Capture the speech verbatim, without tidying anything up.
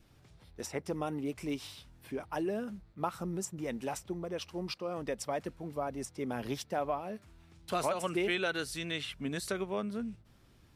Das hätte man wirklich für alle machen müssen, die Entlastung bei der Stromsteuer. Und der zweite Punkt war das Thema Richterwahl. Du hast auch einen Fehler, dass Sie nicht Minister geworden sind?